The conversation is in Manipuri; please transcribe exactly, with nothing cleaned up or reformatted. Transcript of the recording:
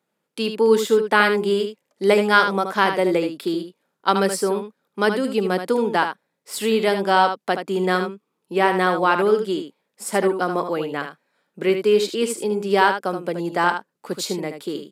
ꯇꯤꯄꯨ ꯁꯨꯜꯇꯥꯟꯒꯤ ꯂꯩꯉꯥꯛ ꯃꯈꯥꯗ ꯂꯩꯈꯤ ꯑꯃꯁꯨꯡ ꯃꯗꯨꯒꯤ ꯃꯇꯨꯡꯗ ꯁ꯭ꯔꯤꯔꯪꯒꯄꯠꯇꯤꯅꯝ ꯌꯥꯅꯋꯥꯔꯣꯜꯒꯤ ꯁꯔꯨꯛ ꯑꯃ ꯑꯣꯏꯅ ꯕ꯭ꯔꯤꯇꯤꯁ ꯏꯁꯠ ꯏꯟꯗꯤꯌꯥ ꯀꯝꯄꯅꯤꯗ ꯈꯨꯠꯁꯤꯟꯅꯈꯤ꯫